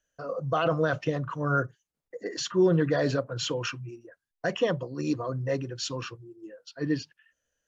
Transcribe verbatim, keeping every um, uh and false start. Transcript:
uh, bottom left-hand corner, schooling your guys up on social media. I can't believe how negative social media is. I just,